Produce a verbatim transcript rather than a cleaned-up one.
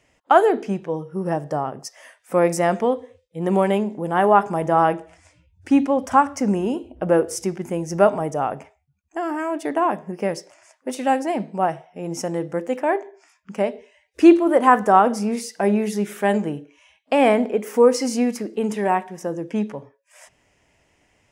other people who have dogs. For example, in the morning when I walk my dog, people talk to me about stupid things about my dog. Oh, how old's your dog? Who cares? What's your dog's name? Why? Are you going to send a birthday card? Okay. People that have dogs are usually friendly, and it forces you to interact with other people.